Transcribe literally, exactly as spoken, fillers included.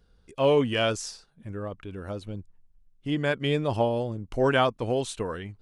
Oh, yes, interrupted her husband. He met me in the hall and poured out the whole story.